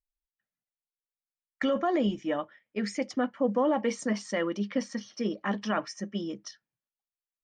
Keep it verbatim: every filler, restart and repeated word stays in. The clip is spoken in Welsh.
Globaleiddio yw sut mae pobl a busnesau wedi cysylltu ar draws y byd.